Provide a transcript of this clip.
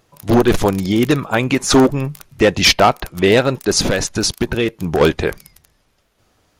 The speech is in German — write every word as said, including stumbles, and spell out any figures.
wurde von jedem eingezogen, der die Stadt während des Festes betreten wollte.